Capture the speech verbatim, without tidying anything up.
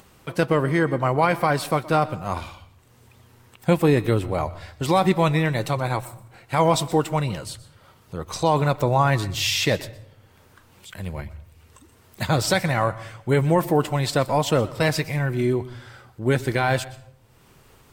fucked up over here, but my Wi-Fi's fucked up, and oh. Hopefully it goes well. There's a lot of people on the internet talking about how how awesome four twenty is. They're clogging up the lines and shit. Anyway. Now, second hour, we have more four twenty stuff. Also, a classic interview with the guys